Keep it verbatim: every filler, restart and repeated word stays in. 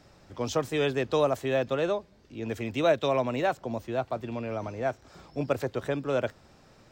El consorcio es de toda la ciudad de Toledo y, en definitiva, de toda la humanidad, como ciudad patrimonio de la humanidad. Un perfecto ejemplo de